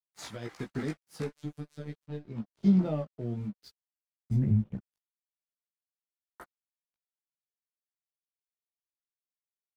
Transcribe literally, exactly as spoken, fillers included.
zweite Plätze zu verzeichnen in China und in Indien.